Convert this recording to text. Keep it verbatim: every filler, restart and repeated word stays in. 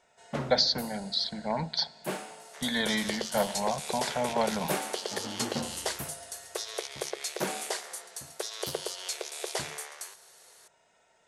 La semaine suivante, il est réélu à voix contre un Wallon.